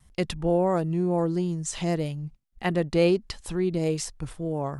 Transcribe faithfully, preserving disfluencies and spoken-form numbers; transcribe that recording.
It bore a New Orleans heading and a date three days before.